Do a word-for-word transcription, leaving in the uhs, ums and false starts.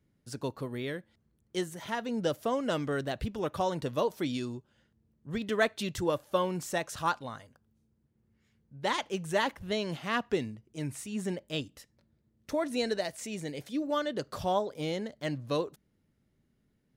musical career is having the phone number that people are calling to vote for you redirect you to a phone sex hotline. That exact thing happened in season eight. Towards the end of that season, if you wanted to call in and vote